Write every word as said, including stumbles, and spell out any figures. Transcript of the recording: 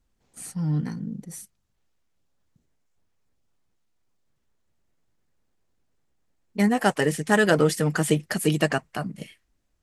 そうなんです。いや、なかったです。樽がどうしても稼ぎ、稼ぎたかったんで。